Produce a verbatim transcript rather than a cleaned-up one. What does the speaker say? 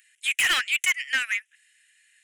You can't, you didn't know him.